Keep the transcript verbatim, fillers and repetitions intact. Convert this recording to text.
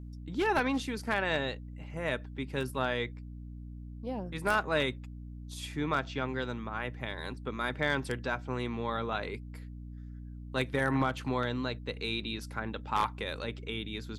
Yeah, that means she was kind of hip because, like, yeah, she's not, like, too much younger than my parents, but my parents are definitely more, like, like, they're much more in, like, the eighties kind of pocket. Like, eighties was